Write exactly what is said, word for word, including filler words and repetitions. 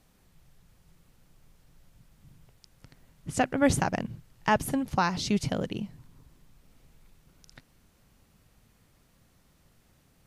Step number seven, Epson Flash Utility.